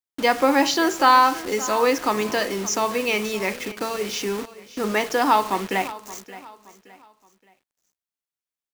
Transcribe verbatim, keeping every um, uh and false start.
Their professional staff is always committed in solving any electrical issue, no matter how complex.